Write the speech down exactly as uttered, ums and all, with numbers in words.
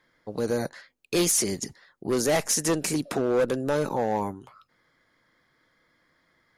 whether acid was accidentally poured on my arm.